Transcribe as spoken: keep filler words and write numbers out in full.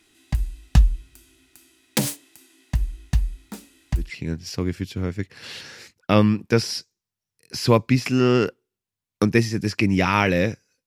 Das sage ich viel zu häufig. Ähm, dass so ein bisschen, und das ist ja das Geniale,